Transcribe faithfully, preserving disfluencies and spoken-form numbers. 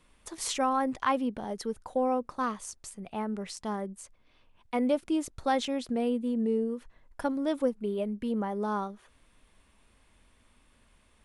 of straw and ivy buds with coral clasps and amber studs. And if these pleasures may thee move, come live with me and be my love.